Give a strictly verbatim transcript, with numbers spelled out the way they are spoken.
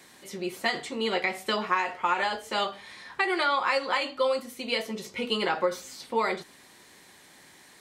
to be sent to me. Like I still had products, so I don't know. I like going to C V S and just picking it up, or Sephora and just